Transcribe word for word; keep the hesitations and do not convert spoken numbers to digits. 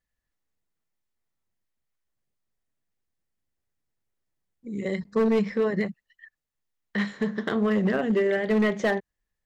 Y después mejora. Bueno, le daré una chance.